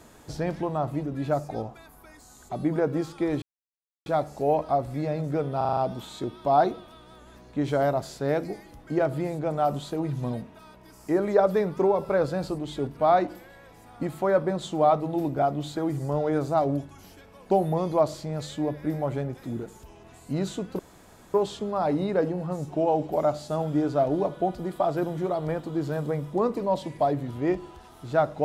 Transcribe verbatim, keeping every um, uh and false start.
Exemplo na vida de Jacó. A Bíblia diz que Jacó havia enganado seu pai, que já era cego, e havia enganado seu irmão. Ele adentrou a presença do seu pai e foi abençoado no lugar do seu irmão Esaú, tomando assim a sua primogenitura. Isso trouxe uma ira e um rancor ao coração de Esaú, a ponto de fazer um juramento dizendo: enquanto nosso pai viver, Jacó